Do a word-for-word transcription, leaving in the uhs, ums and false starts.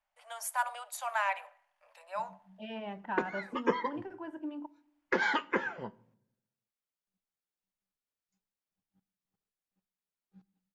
que não está no meu dicionário, entendeu? É, cara, assim, a única coisa que me incomoda...